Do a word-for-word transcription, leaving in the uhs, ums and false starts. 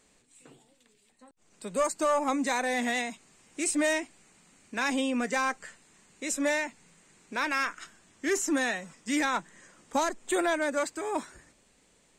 तो दोस्तों हम जा रहे हैं, इसमें ना ही मजाक, इसमें ना ना इसमें जी हाँ फॉर्च्यूनर में दोस्तों